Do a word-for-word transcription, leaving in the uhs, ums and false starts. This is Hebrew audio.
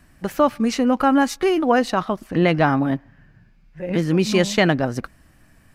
בסוף, מי שלא קם להשתין, רואה שחר. לגמרי. וזה מי שישן, אגב, זה...